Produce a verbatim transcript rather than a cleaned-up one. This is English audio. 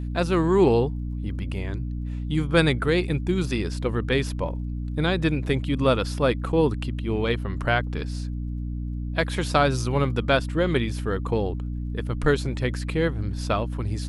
As a rule, he began, you've been a great enthusiast over baseball, and I didn't think you'd let a slight cold keep you away from practice. Exercise is one of the best remedies for a cold, if a person takes care of himself when he's